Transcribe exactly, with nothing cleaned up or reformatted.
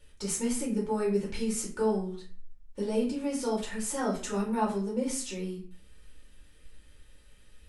Dismissing the boy with a piece of gold, the lady resolved herself to unravel the mystery.